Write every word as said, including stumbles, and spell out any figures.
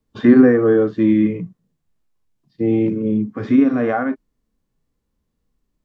posible, digo yo, si, si, pues sí, es la llave.